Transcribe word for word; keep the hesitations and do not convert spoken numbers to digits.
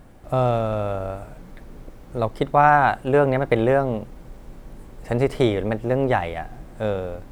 เออเราคิดว่าเรื่องนี้มันเป็นเรื่องเซนซิทีฟมันเป็นเรื่องใหญ่อ่ะเออ